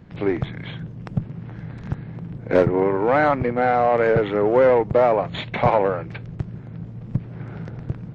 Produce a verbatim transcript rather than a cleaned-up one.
pleases. That will round him out as a well-balanced, tolerant